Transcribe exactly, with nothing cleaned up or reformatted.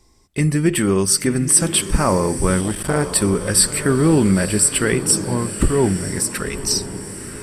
Individuals given such power were referred to as curule magistrates or pro-magistrates.